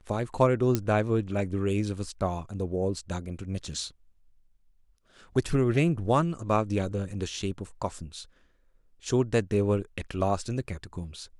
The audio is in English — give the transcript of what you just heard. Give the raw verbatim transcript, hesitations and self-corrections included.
Five corridors diverged like the rays of a star, and the walls dug into niches, which were arranged one above the other in the shape of coffins, showed that they were at last in the catacombs.